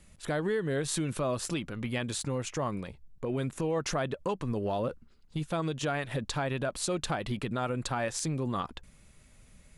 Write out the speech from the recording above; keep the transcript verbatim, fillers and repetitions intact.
Skrymir soon fell asleep and began to snore strongly, but when Thor tried to open the wallet, he found the giant had tied it up so tight he could not untie a single knot.